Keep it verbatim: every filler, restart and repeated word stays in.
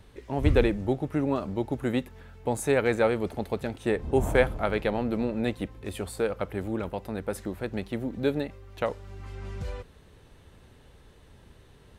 Envie d'aller beaucoup plus loin, beaucoup plus vite, pensez à réserver votre entretien qui est offert avec un membre de mon équipe. Et sur ce, rappelez-vous, l'important n'est pas ce que vous faites, mais qui vous devenez. Ciao!